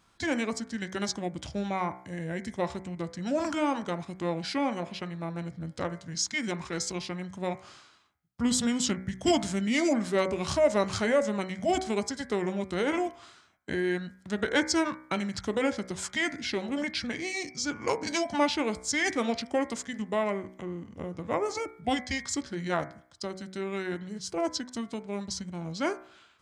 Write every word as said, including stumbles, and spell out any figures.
תראה, אני רציתי להיכנס כבר בתחום, הייתי כבר אחרי תעודת אימון גם, גם אחרי תואר ראשון, גם אחרי שאני מאמנת מנטלית ועסקית, גם אחרי עשר שנים כבר פלוס מינוס של פיקוד וניהול והדרכה והנחיה ומנהיגות, ורציתי את העולמות האלו, ובעצם אני מתקבלת לתפקיד שאומרים לי, תשמעי, זה לא בדיוק מה שרצית, למרות שכל התפקיד דובר על, על, על הדבר הזה, בואי תהי קצת ליד, קצת יותר אדמיניסטרציה, קצת יותר דברים בסגנון הזה,